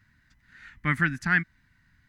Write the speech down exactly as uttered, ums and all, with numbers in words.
But for the time